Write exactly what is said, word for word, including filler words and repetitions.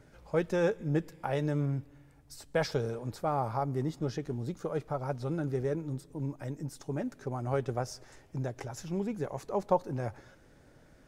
Heute mit einem Special. Und zwar haben wir nicht nur schicke Musik für euch parat, sondern wir werden uns um ein Instrument kümmern heute, was in der klassischen Musik sehr oft auftaucht, in der